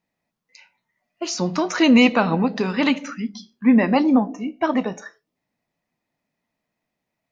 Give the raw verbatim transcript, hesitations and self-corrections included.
Elles sont entraînées par un moteur électrique, lui-même alimenté par des batteries.